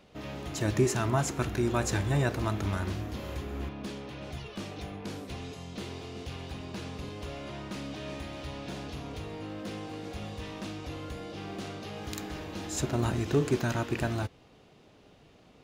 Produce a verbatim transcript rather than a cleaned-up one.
Jadi sama seperti wajahnya ya teman-teman. Setelah itu kita rapikan lagi.